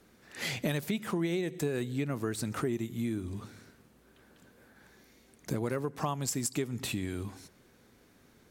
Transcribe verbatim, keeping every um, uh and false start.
And if he created the universe and created you, that whatever promise he's given to you,